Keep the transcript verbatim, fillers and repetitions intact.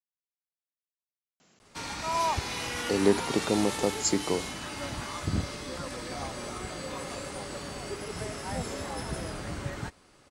Электромотоцикл.